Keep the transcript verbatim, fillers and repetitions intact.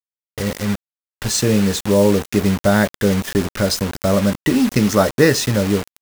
in, in pursuing this role of giving back, going through the personal development, doing things like this. You know, you're